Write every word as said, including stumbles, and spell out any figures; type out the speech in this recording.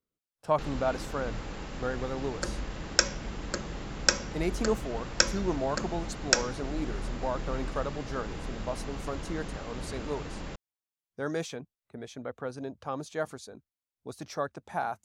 talking about his friend, Meriwether Lewis. In eighteen oh four, two remarkable explorers and leaders embarked on an incredible journey from the bustling frontier town of Saint Louis. Their mission, commissioned by President Thomas Jefferson, was to chart the path